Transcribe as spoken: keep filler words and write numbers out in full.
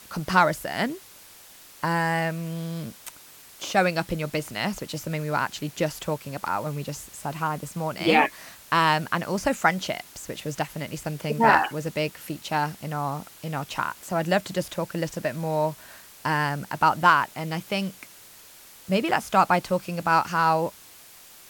comparison um, showing up in your business, which is something we were actually just talking about when we just said hi this morning. Yeah. Um, and also friendships, which was definitely something yeah. that was a big feature in our in our chat. So I'd love to just talk a little bit more um, about that. And I think maybe let's start by talking about how